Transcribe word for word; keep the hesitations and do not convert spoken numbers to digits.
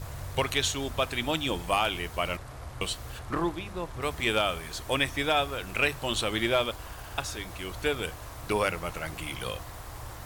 porque su patrimonio vale para nosotros. Rubido Propiedades, honestidad, responsabilidad, hacen que usted duerma tranquilo.